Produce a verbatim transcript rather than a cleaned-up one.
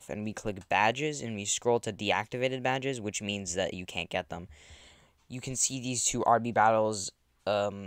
and we click badges and we scroll to deactivated badges, which means that you can't get them. You can see these two R B battles um,